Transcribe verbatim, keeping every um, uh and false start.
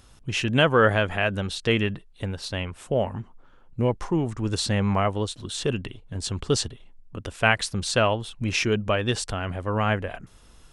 We should never have had them stated in the same form, nor proved with the same marvelous lucidity and simplicity, but the facts themselves we should by this time have arrived at.